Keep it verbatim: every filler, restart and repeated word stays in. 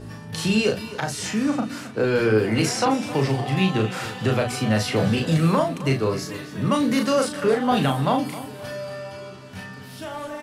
qui assure euh, les centres aujourd'hui de, de vaccination. Mais il manque des doses. Il manque des doses, cruellement, il en manque.